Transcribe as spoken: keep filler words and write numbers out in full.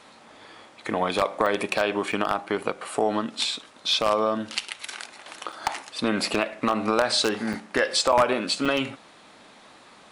You can always upgrade the cable if you're not happy with the performance. So um, it's an interconnect nonetheless, so you can get started instantly.